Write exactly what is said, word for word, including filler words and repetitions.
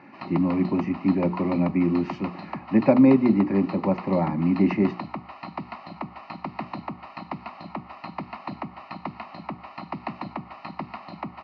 di nuovi positivi al coronavirus. L'età media è di trentaquattro anni, i decessi